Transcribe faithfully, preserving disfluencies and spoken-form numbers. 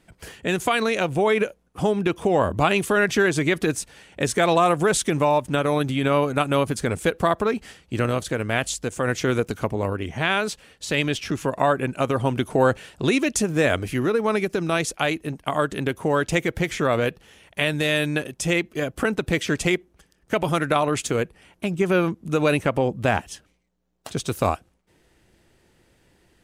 And then finally, avoid home decor. Buying furniture is a gift. It's it's got a lot of risk involved. Not only do you know not know if it's going to fit properly, you don't know if it's going to match the furniture that the couple already has. Same is true for art and other home decor. Leave it to them. If you really want to get them nice art and decor, take a picture of it and then tape uh, print the picture, tape a couple hundred dollars to it, and give them, the wedding couple that. Just a thought.